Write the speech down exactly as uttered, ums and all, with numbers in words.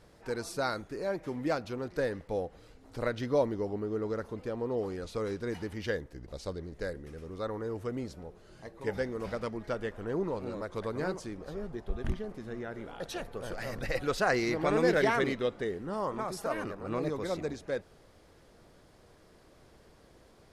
Interessante e anche un viaggio nel tempo tragicomico come quello che raccontiamo noi, la storia di tre deficienti, passatemi il termine, per usare un eufemismo, ecco, che vengono catapultati, ecco, ne uno, uno Marco Tognazzi, ecco, aveva detto deficienti sei arrivato. Eh certo, eh, eh, beh, lo sai, no, quando ma non mi era chiami... riferito a te, no, non no, ti stavo, non è grande rispetto.